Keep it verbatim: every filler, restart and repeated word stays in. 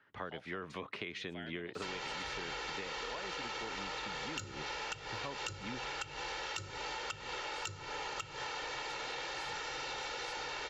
part of your vocation, your, the way that you serve today. Why is it important to you to help youth?